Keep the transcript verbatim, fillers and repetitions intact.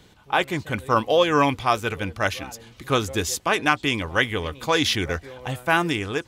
I can confirm all your own positive impressions, because despite not being a regular clay shooter, I found the Ellipse